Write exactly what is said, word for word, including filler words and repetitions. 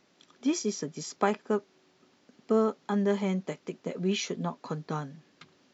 This is a despicable underhand tactic that we should not condone